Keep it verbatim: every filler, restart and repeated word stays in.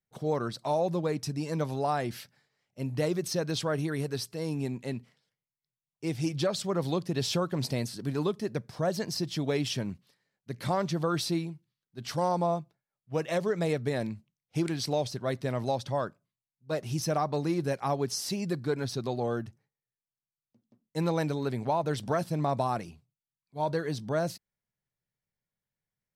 quarters, all the way to the end of life. And David said this right here. He had this thing, and, and if he just would have looked at his circumstances, if he looked at the present situation, the controversy, the trauma, whatever it may have been, he would have just lost it right then. I've lost heart. But he said, I believe that I would see the goodness of the Lord in the land of the living while there's breath in my body, while there is breath